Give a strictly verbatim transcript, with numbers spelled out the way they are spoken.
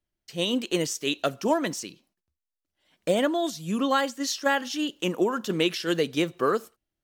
maintained in a state of dormancy. Animals utilize this strategy in order to make sure they give birth